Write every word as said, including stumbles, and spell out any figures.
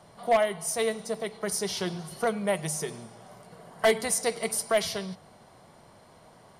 acquired scientific precision from medicine, artistic expression